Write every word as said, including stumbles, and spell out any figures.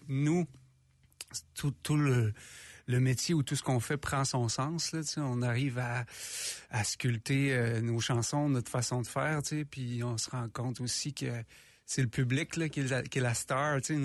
nous, tout, tout le, le métier où tout ce qu'on fait prend son sens. Là, on arrive à, à sculpter euh, nos chansons, notre façon de faire, puis on se rend compte aussi que c'est le public là, qui est la, qui est la star.